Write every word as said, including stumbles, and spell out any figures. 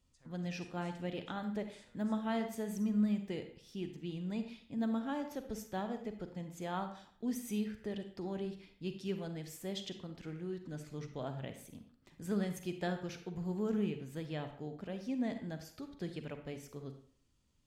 Вони шукають варіанти, намагаються змінити хід війни і намагаються поставити потенціал усіх територій, які вони все ще контролюють, на службу агресії. Зеленський також обговорив заявку України на вступ до Європейського